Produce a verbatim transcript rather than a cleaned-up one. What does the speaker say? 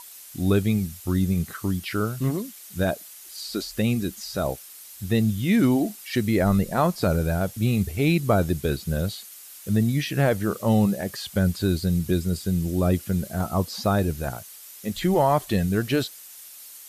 living, breathing creature mm-hmm. that sustains itself, then you should be on the outside of that, being paid by the business, and then you should have your own expenses and business and life and outside of that. And too often, they're just